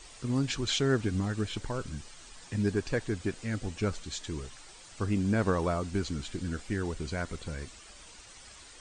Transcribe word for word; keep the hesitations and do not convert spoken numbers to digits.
The lunch was served in Margaret's apartment, and the detective did ample justice to it, for he never allowed business to interfere with his appetite.